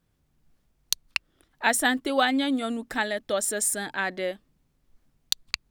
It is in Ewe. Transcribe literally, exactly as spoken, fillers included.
Asantewa nye nyɔnu kalẽtɔ sesẽ aɖe.